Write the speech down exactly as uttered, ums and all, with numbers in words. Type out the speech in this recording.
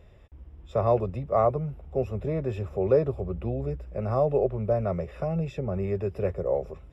Ze haalde diep adem, concentreerde zich volledig op het doelwit en haalde op een bijna mechanische manier de trekker over.